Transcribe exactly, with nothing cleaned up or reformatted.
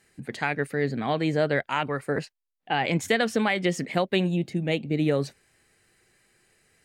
photographers and all these other ographers. Uh, instead of somebody just helping you to make videos